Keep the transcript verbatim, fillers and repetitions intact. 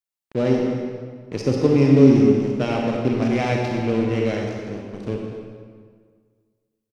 Tú ahí estás comiendo y está por aquí el mariachi, y luego llega este, pues,